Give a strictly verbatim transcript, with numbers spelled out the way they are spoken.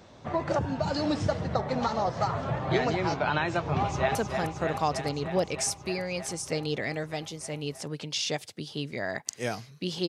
Discipline protocol do they need? What experiences do they need or interventions they need so we can shift behavior? Yeah. Behavior.